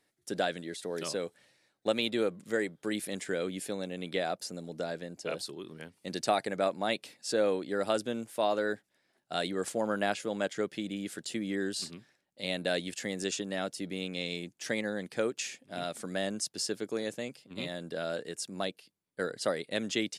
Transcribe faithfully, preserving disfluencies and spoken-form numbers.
to dive into your story. Oh. So let me do a very brief intro. You fill in any gaps, and then we'll dive into absolutely, man. into talking about Mike. So you're a husband, father. Uh, you were a former Nashville Metro P D for two years, mm-hmm. and uh, you've transitioned now to being a trainer and coach uh, mm-hmm. for men specifically, I think. Mm-hmm. And uh, it's Mike, or sorry, M J T